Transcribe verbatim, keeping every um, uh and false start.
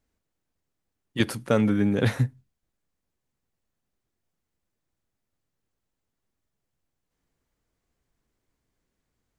YouTube'dan da dinlerim.